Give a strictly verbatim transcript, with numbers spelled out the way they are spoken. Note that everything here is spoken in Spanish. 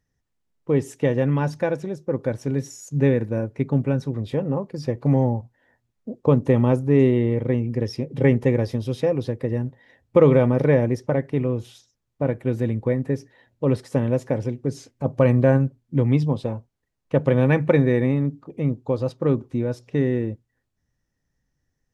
Pues que hayan más cárceles, pero cárceles de verdad que cumplan su función, ¿no? Que sea como con temas de reingresi- reintegración social, o sea, que hayan programas reales para que los, para que los delincuentes o los que están en las cárceles pues aprendan lo mismo, o sea, que aprendan a emprender en, en cosas productivas que,